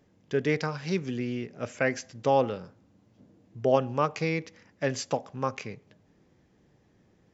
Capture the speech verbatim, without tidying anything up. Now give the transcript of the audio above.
the data heavily affects the dollar bond market and stock market